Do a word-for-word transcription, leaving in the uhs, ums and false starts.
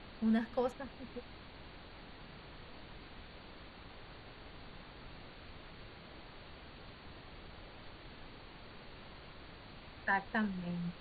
Unas cosas que exactamente.